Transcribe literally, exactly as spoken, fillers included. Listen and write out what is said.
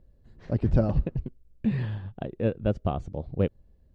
I could tell. I, uh, that's possible. Wait.